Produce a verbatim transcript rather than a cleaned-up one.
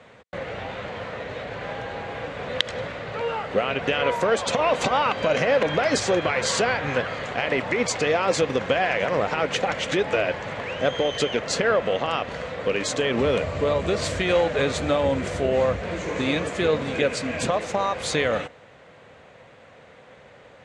Grounded down to first. Tough hop, but handled nicely by Satin. And he beats De Aza to the bag. I don't know how Josh did that. That ball took a terrible hop, but he stayed with it. Well, this field is known for the infield. You get some tough hops here.